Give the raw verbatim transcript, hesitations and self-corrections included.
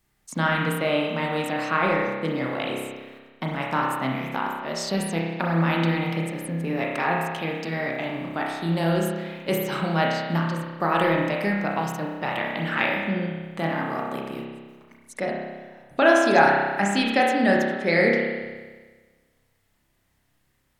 It's nine to say my ways are higher than your ways and my thoughts than your thoughts. It's just a, a reminder and a consistency that God's character and what he knows is so much, not just broader and bigger, but also better and higher mm. than our worldly views. It's good. What else you got? I see you've got some notes prepared.